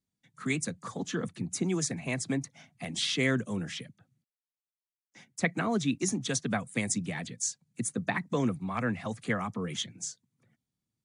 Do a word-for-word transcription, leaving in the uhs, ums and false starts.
creates a culture of continuous enhancement and shared ownership. Technology isn't just about fancy gadgets. It's the backbone of modern healthcare operations.